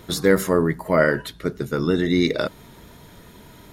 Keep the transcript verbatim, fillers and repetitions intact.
It was therefore required to put the validity of